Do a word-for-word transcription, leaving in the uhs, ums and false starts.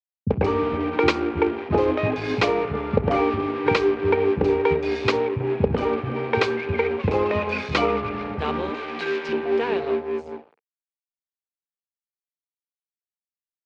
Double duty dialogues.